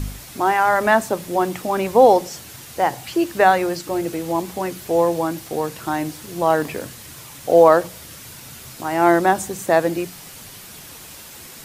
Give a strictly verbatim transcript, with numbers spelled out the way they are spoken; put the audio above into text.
my R M S of one hundred twenty volts, that peak value is going to be one point four one four times larger, or my R M S is seventy